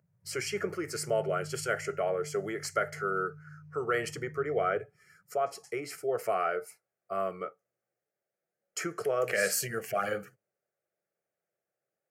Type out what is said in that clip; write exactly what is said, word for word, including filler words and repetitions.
so she completes a small blind. It's just an extra dollar. So we expect her her range to be pretty wide. Flops ace four five, um, two clubs. Okay, so you're five.